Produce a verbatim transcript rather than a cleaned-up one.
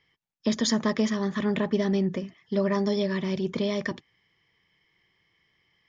Estos ataques avanzaron rápidamente, logrando llegar a Eritrea y capturar